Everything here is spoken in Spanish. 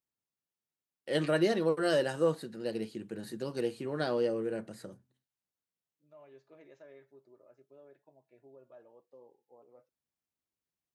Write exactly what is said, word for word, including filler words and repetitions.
En realidad ninguna de las dos se tendría que elegir, pero si tengo que elegir una, voy a volver al pasado. No, yo escogería saber el futuro, así puedo ver como que jugó el baloto o algo así.